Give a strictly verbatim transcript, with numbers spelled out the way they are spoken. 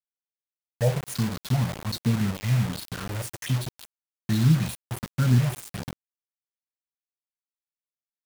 All through the summer, I was building cameras that are Massachusetts. They leave it for thirty minutes.